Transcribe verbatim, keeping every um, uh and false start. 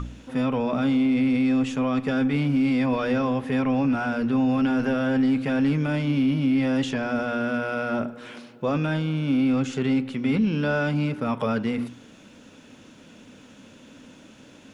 أن يشرك به ويغفر ما دون ذلك لمن يشاء ومن يشرك بالله فقد افترى